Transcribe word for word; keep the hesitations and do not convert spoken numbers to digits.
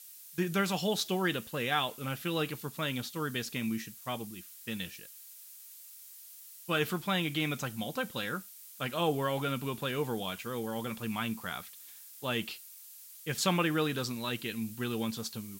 th- there's a whole story to play out, and I feel like if we're playing a story-based game, we should probably finish it. But if we're playing a game that's like multiplayer, like, oh, we're all going to go play Overwatch, or oh, we're all going to play Minecraft, like, if somebody really doesn't like it and really wants us to move